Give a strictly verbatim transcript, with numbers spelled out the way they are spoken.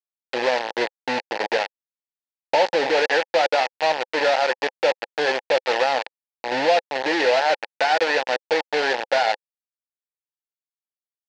to run this use of the gun. Also, go to airfly dot com to figure out how to get stuff and carry stuff around. When you watch the video, I had the battery on my plate carrier in the back.